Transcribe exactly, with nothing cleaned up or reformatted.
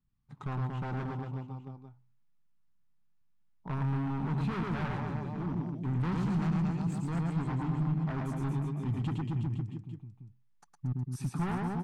Come follow. Um, okay, in welchem Land gibt es mehr Pyramiden als in Ägypten? Mexiko,